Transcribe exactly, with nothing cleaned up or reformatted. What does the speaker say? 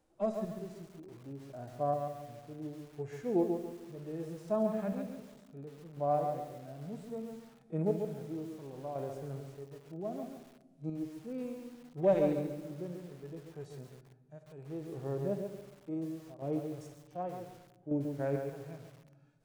or simplicity of these athar, for sure that there is a sound hadith collected by Imam Muslim in which the Nabi sallallahu alayhi wa sallam said that one of the three ways to benefit the dead person after his or her death is a righteous child who will pray for him.